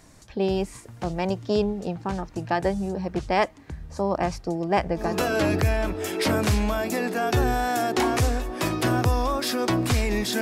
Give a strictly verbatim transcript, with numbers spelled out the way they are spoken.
place a mannequin in front of the garden habitat so as to let the garden